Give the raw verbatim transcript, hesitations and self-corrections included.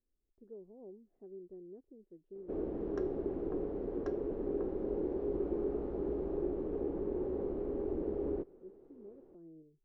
to go home, having done nothing for Jamie.